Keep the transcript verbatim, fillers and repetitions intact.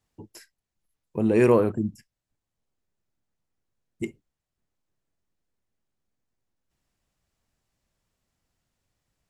ولا ايه رأيك انت؟